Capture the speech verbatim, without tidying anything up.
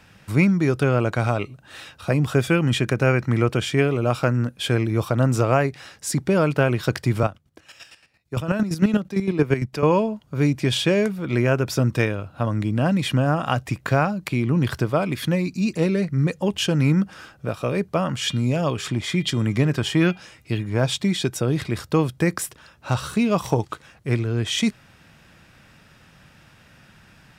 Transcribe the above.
טובים ביותר על הקהל. חיים חפר, מי שכתב את מילות השיר ללחן של יוחנן זרעי, סיפר על תהליך הכתיבה. יוחנן הזמין אותי לביתו והתיישב ליד הפסנתר. המנגינה נשמעה עתיקה כאילו נכתבה לפני אי אלה מאות שנים, ואחרי פעם שנייה או שלישית שהוא ניגן את השיר, הרגשתי שצריך לכתוב טקסט הכי רחוק אל ראשית